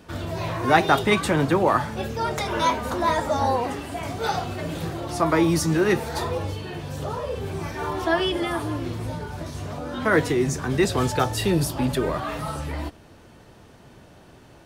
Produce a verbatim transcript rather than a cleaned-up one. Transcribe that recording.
You like that picture on the door? Let's go to the next level. Somebody using the lift. Sorry, no. Here it is, and this one's got two speed door.